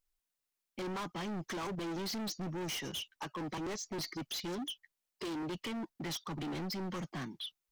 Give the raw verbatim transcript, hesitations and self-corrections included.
El mapa inclou bellíssims dibuixos, acompanyats d'inscripcions, que indiquen descobriments importants.